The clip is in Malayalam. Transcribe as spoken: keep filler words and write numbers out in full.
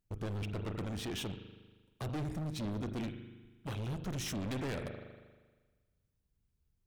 നഷ്ടപ്പെട്ടതിനു ശേഷം അദ്ദേഹത്തിന്റെ ജീവിതത്തിൽ വല്ലാത്തൊരു ശൂന്യതയാണ്.